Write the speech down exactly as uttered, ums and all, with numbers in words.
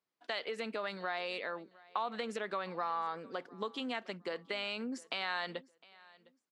that isn't going right or all the things that are going wrong, like looking at the good things and